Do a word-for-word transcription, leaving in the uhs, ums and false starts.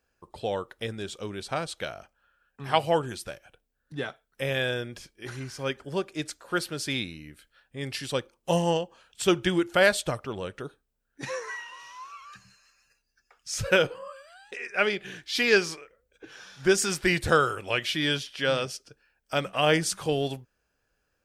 Clark and this Otis Heiss guy. Mm-hmm. How hard is that? Yeah. And he's like, look, it's Christmas Eve. And she's like, uh-huh, so do it fast, Doctor Lecter. So, I mean, she is, this is the turn. Like, she is just an ice cold